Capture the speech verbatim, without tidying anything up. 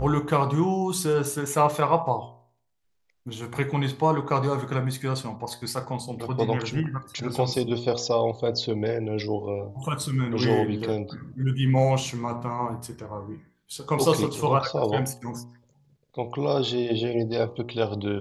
Pour le cardio, c'est c'est- c'est à faire à part. Je préconise pas le cardio avec la musculation parce que ça consomme trop D'accord, donc tu, d'énergie. La tu me musculation, conseilles de faire ça en fin de semaine, un jour, euh, en fin de semaine, un jour au oui, le, week-end. le dimanche matin, et cetera. Oui. Ça- Comme ça, Ok, ça te fera donc la ça va. quatrième séance. Donc là, j'ai, j'ai une idée un peu claire de,